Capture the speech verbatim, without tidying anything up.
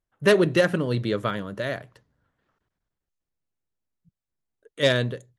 That would definitely be a violent act. And